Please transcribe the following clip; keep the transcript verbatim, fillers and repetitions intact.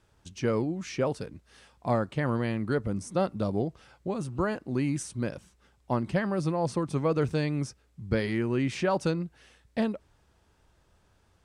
Joe Shelton. Our cameraman, grip, and stunt double was Brent Lee Smith. On cameras and all sorts of other things, Bailey Shelton. And